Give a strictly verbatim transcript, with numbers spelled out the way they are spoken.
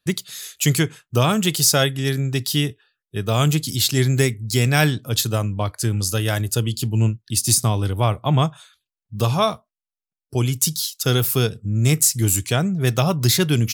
Çünkü daha önceki sergilerindeki, daha önceki işlerinde genel açıdan baktığımızda, yani tabii ki bunun istisnaları var ama daha politik tarafı net gözüken ve daha dışa dönük